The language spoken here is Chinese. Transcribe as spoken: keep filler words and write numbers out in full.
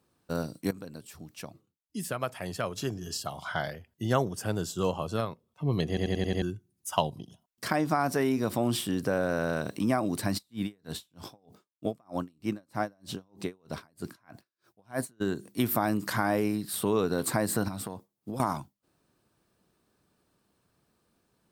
呃原本的初衷。一直要不要谈一下？我记得你的小孩营养午餐的时候，好像他们每天天天天吃糙米。开发这一个丰食的营养午餐系列的时候，我把我拟定的菜单之后给我的孩子看，我孩子一翻开所有的菜色，他说：“哇！”